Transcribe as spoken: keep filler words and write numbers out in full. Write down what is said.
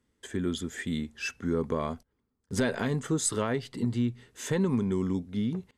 Philosophie spürbar. Sein Einfluss reicht in die Phänomenologie,